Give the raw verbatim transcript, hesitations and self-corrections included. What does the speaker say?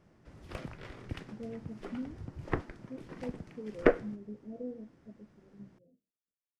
There is a small footbridge crater near the outer west of the southern rim.